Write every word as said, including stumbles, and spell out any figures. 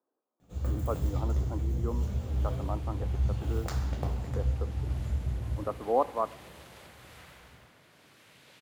Jedenfalls im Johannesevangelium, das am Anfang erstes Kapitel, Vers vierzehn. Und das Wort war